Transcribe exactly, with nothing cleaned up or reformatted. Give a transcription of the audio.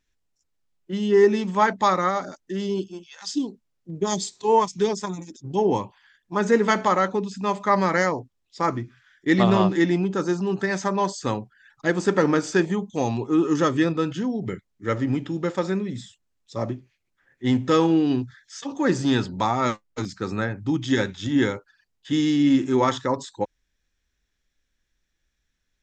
e ele vai parar e, e, assim, gastou, deu uma acelerada boa, mas ele vai parar quando o sinal ficar amarelo, sabe? Ele não, Aham. ele muitas vezes não tem essa noção. Aí você pega, mas você viu como? Eu, eu já vi andando de Uber, já vi muito Uber fazendo isso, sabe? Então, são coisinhas básicas, né, do dia a dia que eu acho que a autoescola